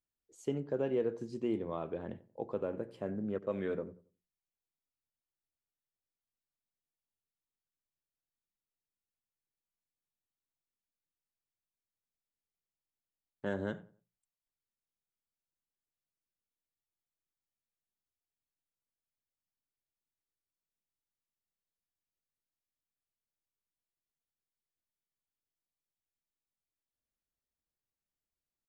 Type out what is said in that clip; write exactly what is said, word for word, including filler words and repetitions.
senin kadar yaratıcı değilim abi, hani o kadar da kendim yapamıyorum. Hı hı.